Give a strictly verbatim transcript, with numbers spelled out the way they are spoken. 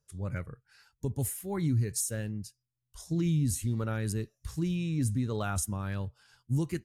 whatever. But before you hit send, please humanize it. Please be the last mile. Look at